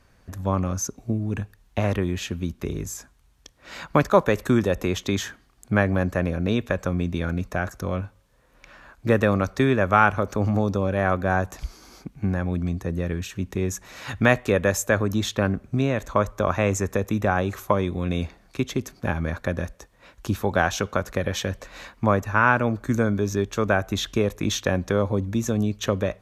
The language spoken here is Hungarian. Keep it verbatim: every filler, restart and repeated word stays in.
van az Úr erős vitéz. Majd kap egy küldetést is, megmenteni a népet a midianitáktól. Gedeon a tőle várható módon reagált, nem úgy, mint egy erős vitéz. Megkérdezte, hogy Isten miért hagyta a helyzetet idáig fajulni. Kicsit elmélkedett. Kifogásokat keresett, majd három különböző csodát is kért Istentől, hogy bizonyítsa be